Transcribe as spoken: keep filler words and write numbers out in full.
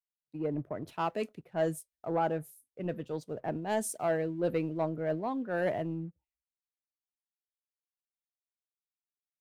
be an important topic because a lot of individuals with M S are living longer and longer, and